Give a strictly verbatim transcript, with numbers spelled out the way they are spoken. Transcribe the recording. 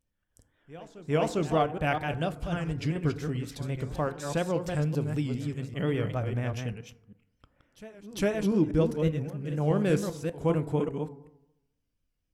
He also brought back enough pine and juniper trees to make a park several tens of leagues in area by the mansion. Chet Wu built an enormous, quote-unquote,